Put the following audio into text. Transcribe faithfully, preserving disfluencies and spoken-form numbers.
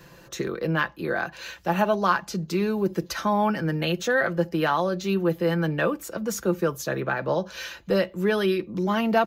to in that era. That had a lot to do with the tone and the nature of the theology within the notes of the Scofield Study Bible that really lined up